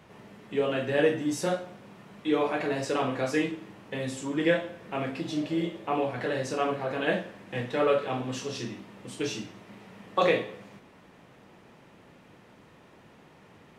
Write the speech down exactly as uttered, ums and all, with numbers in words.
iyo nadaaradiisa iyo waxa kala haysanaa markaasay suuliga ama kitchenkii ama waxa kala haysanaa marka halkan eh toilet ama musqashii musqashii okay